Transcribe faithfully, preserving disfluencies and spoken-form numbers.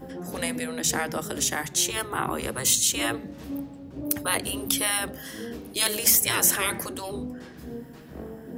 خونه بیرون شهر داخل شهر چیه، معایبش چیه و اینکه یه لیستی از هر کدوم